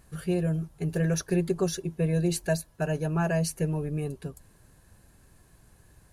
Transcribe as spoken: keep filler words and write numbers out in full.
Surgieron entre los críticos y periodistas para llamar a este movimiento.